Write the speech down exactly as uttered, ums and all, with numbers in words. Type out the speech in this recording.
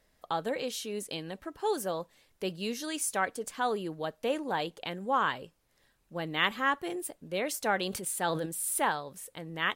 other issues in the proposal, they usually start to tell you what they like and why. When that happens, they're starting to sell themselves, and that